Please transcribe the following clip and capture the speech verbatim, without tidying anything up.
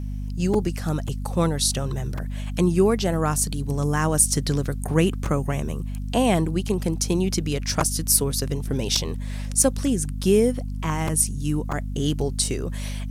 You will become a Cornerstone member, and your generosity will allow us to deliver great programming, and we can continue to be a trusted source of information. So please give as you are able to.